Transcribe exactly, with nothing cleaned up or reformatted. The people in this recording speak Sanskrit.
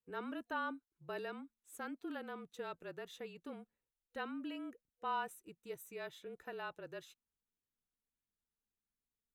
नम्रतां, बलं, सन्तुलनं च प्रदर्शयितुं टम्बलिङ्ग् पास् इत्यस्य शृङ्खला प्रदर्शिता।